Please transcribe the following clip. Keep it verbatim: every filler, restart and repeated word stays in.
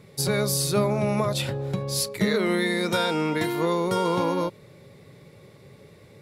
This is so much scarier than before.